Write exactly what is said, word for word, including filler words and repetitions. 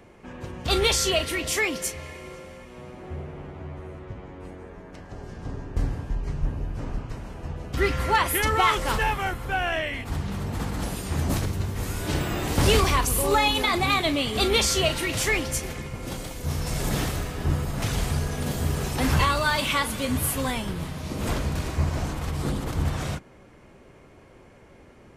Initiate retreat! Request Heroes backup! Never fade! You have slain an enemy! Initiate retreat! An ally has been slain.